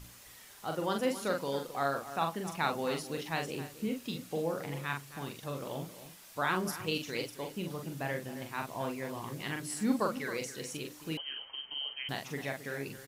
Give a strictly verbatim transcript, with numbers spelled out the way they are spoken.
Uh, the ones I circled are Falcons-Cowboys, which has a fifty-four and a half point total. Browns-Patriots, both teams looking better than they have all year long. And I'm super curious to see if Cleveland that trajectory